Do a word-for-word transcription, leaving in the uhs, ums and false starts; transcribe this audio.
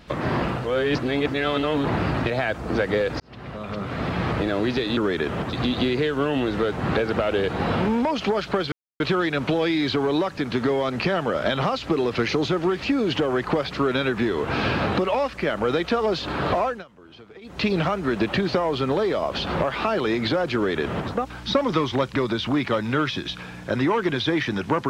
Well, it's, you know, no, it happens, I guess. Uh-huh. You know, we just, you read it. You, you hear rumors, but that's about it. Most Rush Presbyterian employees are reluctant to go on camera, and hospital officials have refused our request for an interview. But off camera, they tell us our numbers of eighteen hundred to two thousand layoffs are highly exaggerated. Some of those let go this week are nurses, and the organization that represents